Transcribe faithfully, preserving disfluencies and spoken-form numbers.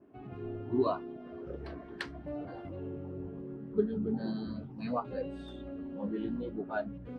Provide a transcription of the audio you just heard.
Dua. Bener-bener mewah guys. Mobil ini bukan